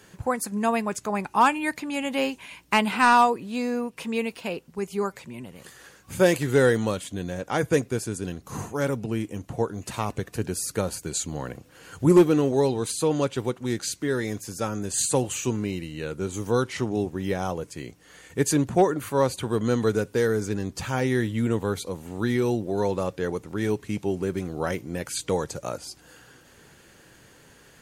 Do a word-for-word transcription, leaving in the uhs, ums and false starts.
importance of knowing what's going on in your community and how you communicate with your community. Thank you very much, Nanette. I think this is an incredibly important topic to discuss this morning. We live in a world where so much of what we experience is on this social media, this virtual reality. It's important for us to remember that there is an entire universe of real world out there with real people living right next door to us.